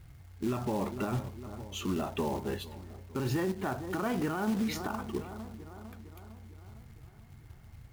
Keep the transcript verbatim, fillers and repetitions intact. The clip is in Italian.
La porta, sul lato ovest, presenta tre grandi statue.